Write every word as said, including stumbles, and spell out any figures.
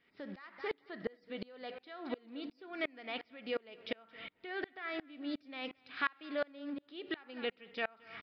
So that's it for this video lecture. We'll meet soon in the next video lecture. Till the time we meet next, happy learning, keep loving literature.